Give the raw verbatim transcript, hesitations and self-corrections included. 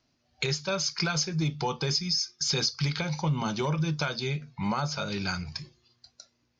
Estas clases de hipótesis se explican con mayor detalle más adelante.